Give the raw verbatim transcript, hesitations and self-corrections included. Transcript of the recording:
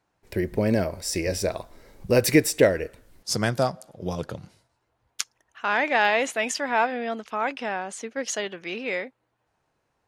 three point oh C S L. Let's get started. Samantha, welcome. Hi, guys. Thanks for having me on the podcast. Super excited to be here.